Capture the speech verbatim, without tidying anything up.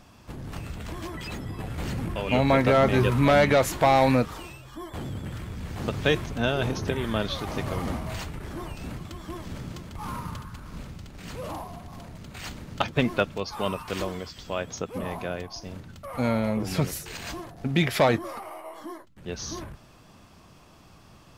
Oh, oh my god, it's mega spawned. But Fate, uh, he still managed to take over. I think that was one of the longest fights at Mega I've seen. Uh, this was a big fight. Yes.